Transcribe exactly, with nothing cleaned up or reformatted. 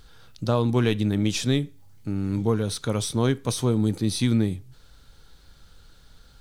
Да, он более динамичный, более скоростной, по-своему интенсивный.